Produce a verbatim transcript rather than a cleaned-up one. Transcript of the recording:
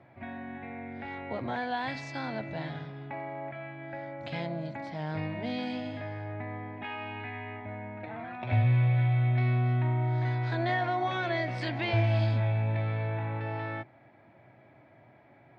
what my life's all about. Can you tell me? I never wanted to be